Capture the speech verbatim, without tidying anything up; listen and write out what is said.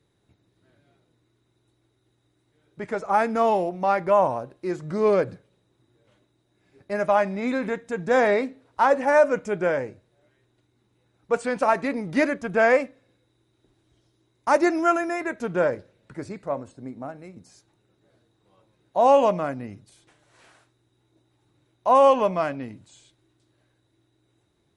Because I know my God is good. And if I needed it today, I'd have it today. But since I didn't get it today, I didn't really need it today. Because He promised to meet my needs. All of my needs. All of my needs.